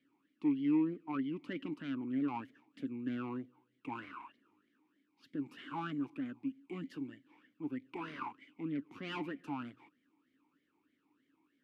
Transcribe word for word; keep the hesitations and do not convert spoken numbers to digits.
Do you, are you taking time in your life to know God? Spend time with God. Be intimate with a God in your private time.